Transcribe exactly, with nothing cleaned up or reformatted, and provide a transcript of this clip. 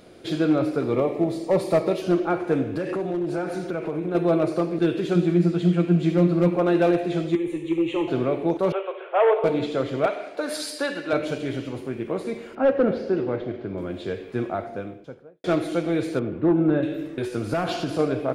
siedemnastego roku z ostatecznym aktem dekomunizacji, która powinna była nastąpić w tysiąc dziewięćset osiemdziesiątym dziewiątym roku, a najdalej w tysiąc dziewięćset dziewięćdziesiątym roku. To, że to trwało dwadzieścia osiem lat, to jest wstyd dla trzeciej Rzeczypospolitej Polskiej, ale ten wstyd właśnie w tym momencie, tym aktem przekreślam, z czego jestem dumny, jestem zaszczycony faktem.